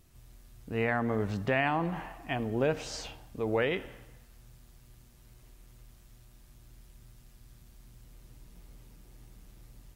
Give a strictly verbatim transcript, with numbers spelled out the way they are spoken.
The air moves down and lifts the weight.